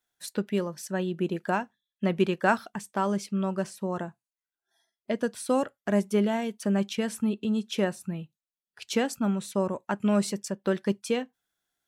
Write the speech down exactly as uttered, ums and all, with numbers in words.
вступила в свои берега, на берегах осталось много ссора. Этот ссор разделяется на честный и нечестный. К честному ссору относятся только те,